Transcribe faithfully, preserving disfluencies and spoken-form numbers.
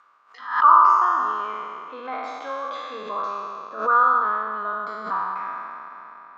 After some years, he met George Peabody, the well-known London banker.